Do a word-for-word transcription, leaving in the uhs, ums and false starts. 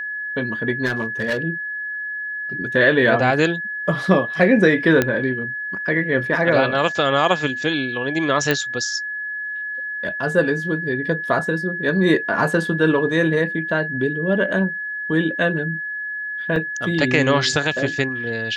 فيلم خليج نعمة متهيألي. متهيألي يا يا عم. عادل. اه حاجة زي كده تقريبا. حاجة كان في لا انا حاجة. عرفت، انا عارف الفيلم الاغنيه دي من عسل اسود بس. عسل اسود، هي دي كانت في عسل اسود يا ابني. عسل اسود ده الاغنيه اللي هي فيه بتاعت بالورقه والقلم انا متاكد ان هو خدتيني. اشتغل في الفيلم